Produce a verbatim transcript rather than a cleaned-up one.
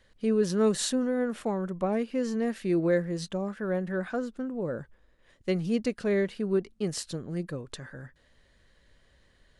He was no sooner informed by his nephew where his daughter and her husband were, than he declared he would instantly go to her.